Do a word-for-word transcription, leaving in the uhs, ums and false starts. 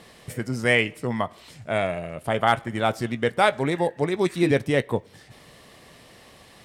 Se tu sei, insomma, eh, fai parte di Lazio e Libertà, volevo, volevo chiederti, ecco,